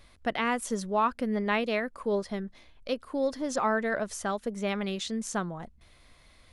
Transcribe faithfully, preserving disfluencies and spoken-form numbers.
But as his walk in the night air cooled him, it cooled his ardor of self-examination somewhat.